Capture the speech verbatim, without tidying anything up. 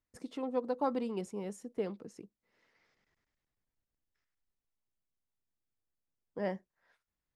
que tinha um jogo da cobrinha, assim, esse tempo, assim. É.